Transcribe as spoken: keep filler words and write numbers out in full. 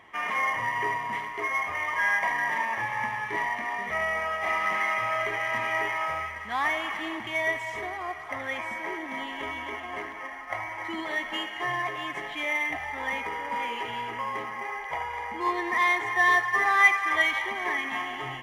Nightingale softly singing to a guitar is gently playing. Moon and stars brightly shining.